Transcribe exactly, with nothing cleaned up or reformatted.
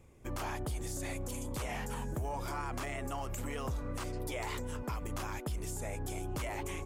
Be back in a second, yeah. Work hard, man, no drill. Yeah, I'll be back in a second, yeah.